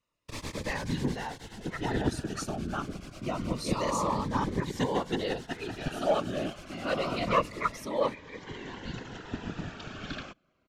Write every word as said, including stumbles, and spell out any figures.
Vem där? Jag måste somna. Jag måste ja, somna. Sov nu. Sov nu. Hör du ingen? Sov.